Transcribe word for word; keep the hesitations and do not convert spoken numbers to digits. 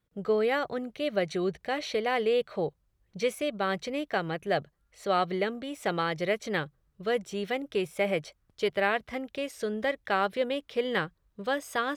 गोया उनके वजूद का शिलालेख हो, जिसे बांचने का मतलब, स्वावलंबी समाज रचना, व जीवन के सहज, चित्रार्थन के सुंदर काव्य में खिलना, व सांस